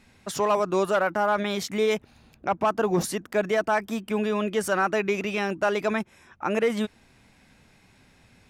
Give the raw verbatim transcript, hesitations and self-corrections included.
सोलह दो हज़ार अठारह में इसलिए अपात्र घोषित कर दिया था कि क्योंकि उनकी स्नातक डिग्री की अंक तालिका में अंग्रेजी